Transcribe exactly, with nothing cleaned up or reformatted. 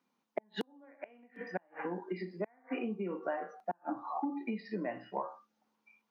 En zonder enige twijfel is het werken in deeltijd daar een goed instrument voor.